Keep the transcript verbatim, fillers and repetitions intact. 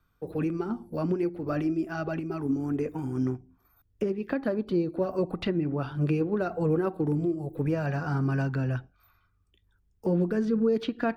okulima wamu ne ku balimi abalima lumonde ono. Ebikata biteekwa okutemebwa ng'ebula olunaku lumu okubyala amalagala. Obugazi bw'ekikata